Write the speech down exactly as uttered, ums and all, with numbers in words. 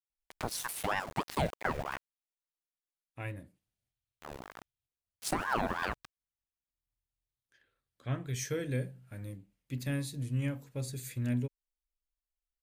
Aynen. Kanka şöyle hani bir tanesi Dünya Kupası finali